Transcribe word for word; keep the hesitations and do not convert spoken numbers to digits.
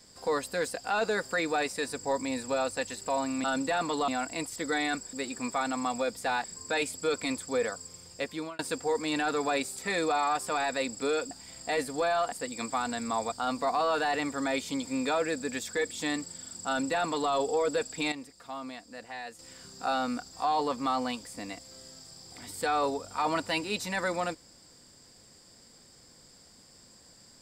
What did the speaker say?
Of course, there's other free ways to support me as well, such as following me um, down below on Instagram that you can find on my website, Facebook, and Twitter. If you want to support me in other ways too, I also have a book as well that you can find in my website. Um, for all of that information, you can go to the description um, down below or the pinned comment that has um, all of my links in it. So I want to thank each and every one of you.